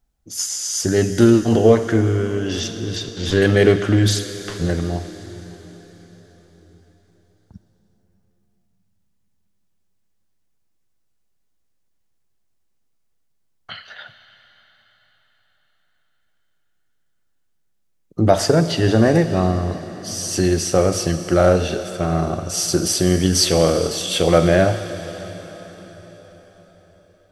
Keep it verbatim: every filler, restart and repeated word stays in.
C'est les deux endroits que j- j'ai aimé le plus, personnellement. Barcelone, tu y es jamais allé? Ben, c'est ça va, c'est une plage, enfin, c'est c'est une ville sur, euh, sur la mer.